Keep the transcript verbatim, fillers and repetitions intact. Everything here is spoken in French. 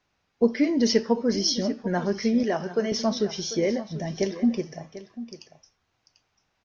Aucune de ces propositions n'a recueilli la reconnaissance officielle d'un quelconque État.